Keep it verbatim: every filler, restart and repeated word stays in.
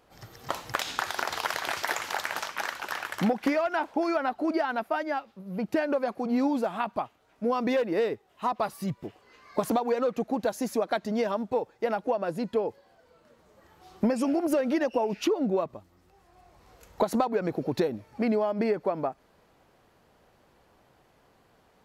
Mkiona huyu anakuja anafanya vitendo vya kujiuza hapa, muambieni eh, hapa sipo. Kwa sababu yanayotukuta sisi wakati nyie hampo yanakuwa mazito. Mmezungumza wengine kwa uchungu hapa kwa sababu ya mikukuteni. Mimi niwaambie kwamba